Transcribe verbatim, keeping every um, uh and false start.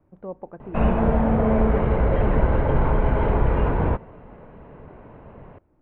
ตัวปกติ